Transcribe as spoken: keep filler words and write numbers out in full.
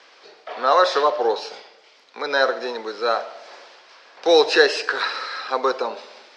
на ваши вопросы. Мы, наверное, где-нибудь за полчасика об этом